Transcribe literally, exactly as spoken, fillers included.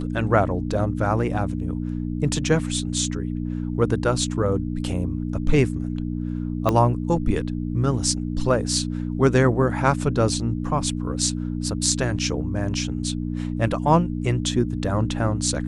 and rattled down Valley Avenue into Jefferson Street, where the dust road became a pavement, along Opiate Millicent Place, where there were half a dozen prosperous, substantial mansions, and on into the downtown section